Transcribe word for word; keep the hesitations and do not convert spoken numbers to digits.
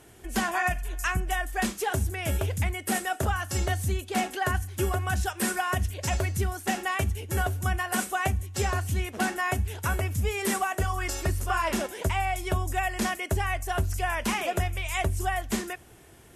I hurt and girlfriend trust me. Anytime you pass in the C K class, you a mash up mirage every Tuesday night. Enough man all a fight, can't sleep at night. And me feel you I do it for spite. Hey you girl in the tight top skirt, hey, you make me head swell till me